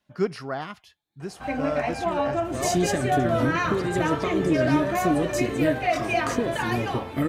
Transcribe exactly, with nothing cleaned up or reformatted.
good draft this uh, this year as well. 七项最难，目的就是帮助人自我检验，好克服诱惑。而